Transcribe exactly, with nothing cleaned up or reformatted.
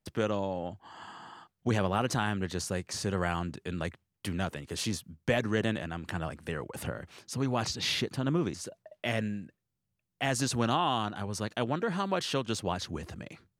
hospital. We have a lot of time to just like sit around and like do nothing because she's bedridden and I'm kind of like there with her. So we watched a shit ton of movies. And as this went on, I was like, I wonder how much she'll just watch with me.